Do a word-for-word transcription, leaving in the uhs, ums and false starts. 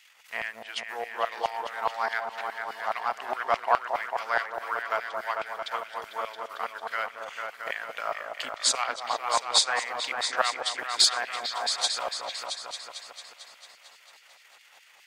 and just roll right along, and all I have to do, I don't have to worry about arc length, all I have to worry about is watching the toes as well with undercut, and uh, keep the size of my weld the same, keep the travel speed the same, and all that stuff.